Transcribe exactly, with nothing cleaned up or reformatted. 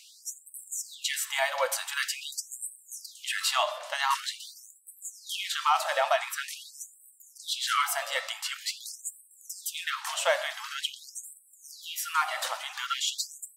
G S D I 的位置就在今天。全球大家好，我是一尺八寸两百零三斤，七十二三届顶级武器，今两度率队夺得主，伊斯那年场均得到十。